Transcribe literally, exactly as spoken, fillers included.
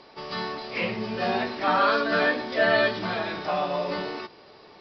In the common judgment hall.